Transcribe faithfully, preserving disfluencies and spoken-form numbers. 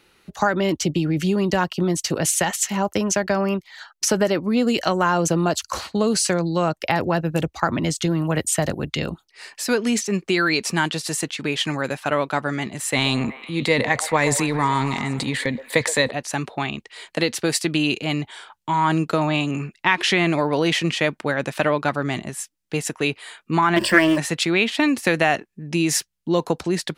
department to be reviewing documents to assess how things are going, so that it really allows a much closer look at whether the department is doing what it said it would do. So at least in theory, it's not just a situation where the federal government is saying you did X, Y, Z wrong and you should fix it at some point, that it's supposed to be an ongoing action or relationship where the federal government is basically monitoring the situation so that these local police de-